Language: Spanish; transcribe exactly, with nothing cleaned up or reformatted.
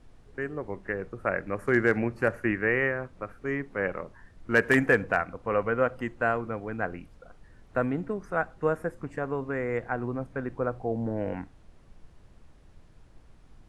Porque, tú sabes, no soy de muchas ideas así, pero lo estoy intentando. Por lo menos aquí está una buena lista. También tú, tú has escuchado de algunas películas como